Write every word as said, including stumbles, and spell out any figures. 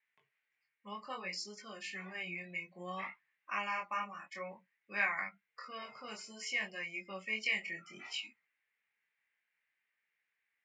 罗克韦斯特是位于美国阿拉巴马州威尔科克斯县的一个非建制地区。